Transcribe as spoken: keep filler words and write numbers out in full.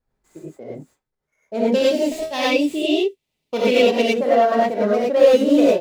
En Entonces ahí sí, porque lo que le dice la mamá es que no me cree, mire,